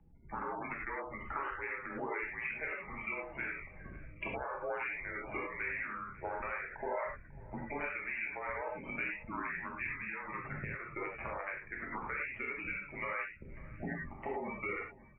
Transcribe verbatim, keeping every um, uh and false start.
However, the government is currently underway, which has resulted tomorrow morning at a major or nine o'clock. We plan to meet in my office at eight thirty, review the evidence again at that time. If it remains as it is tonight, we propose that